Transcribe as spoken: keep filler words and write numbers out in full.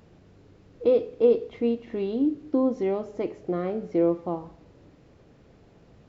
eight eight three three two zero six nine zero four